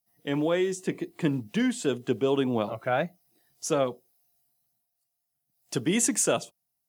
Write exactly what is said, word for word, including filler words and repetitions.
and ways to c- conducive to building wealth. Okay. So to be successful,